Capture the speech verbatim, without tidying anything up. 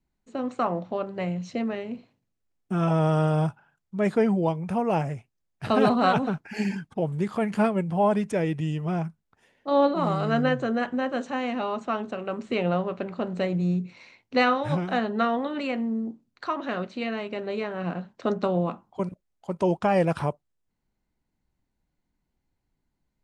ทั้งสองคนแน่ใช่ไหมเอ่อไม่ค่อยห่วงเท่าไหร่ เอาเหรอคะ ผมนี่ค่อนข้างเป็นพ่อที่ใจดีมากโอ้เหรอือม แล้วน่าจะน่าน่าจะใช่ค่ะเพราะฟังจากน้ำเสียงแล้วแบบเป็นคนใจดีแล้วเออ น้องเรียนเข้ามหาวิทยาลัยกันหรือยังอะคะคนโตอะคนคนโตใกล้แล้วครับ